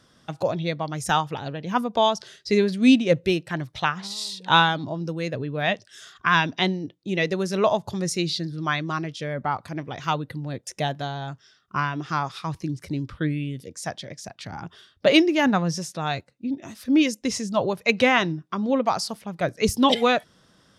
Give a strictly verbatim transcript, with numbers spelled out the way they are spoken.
I've gotten here by myself, like I already have a boss. So there was really a big kind of clash um, on the way that we worked. Um, and, you know, there was a lot of conversations with my manager about kind of like how we can work together, um, how how things can improve, et cetera, et cetera. But in the end, I was just like, you know, for me, it's, this is not worth, again, I'm all about soft life, guys. It's not worth